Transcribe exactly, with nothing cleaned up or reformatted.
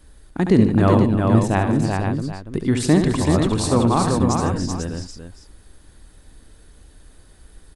I didn't know, know Miss Adams, Adams, that your Santa Claus was so modern as this.